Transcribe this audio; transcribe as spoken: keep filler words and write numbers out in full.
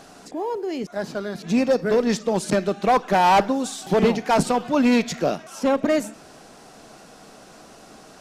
Quando isso? Excelência. Diretores estão sendo trocados por indicação política. Senhor presidente.